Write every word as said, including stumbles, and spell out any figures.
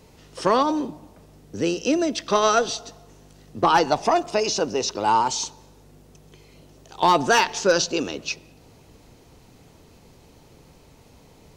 from the image caused by the front face of this glass of that first image.